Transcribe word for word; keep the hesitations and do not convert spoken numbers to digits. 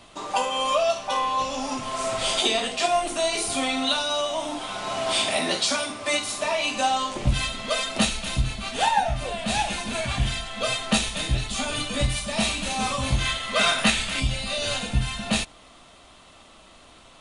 Oh, oh, yeah, the drums they swing low, and the trumpets they go. And the trumpets they go.